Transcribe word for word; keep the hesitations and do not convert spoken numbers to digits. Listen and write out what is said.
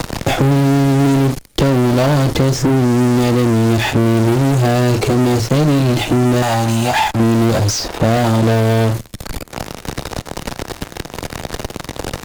حملوا التوراة ثم لم يحملوها كمثل الحمار يحمل أسفارا